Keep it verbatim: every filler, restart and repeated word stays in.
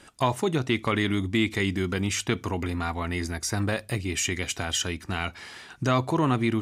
A fogyatékkal élők békeidőben is több problémával néznek szembe egészséges társaiknál, de a koronavírus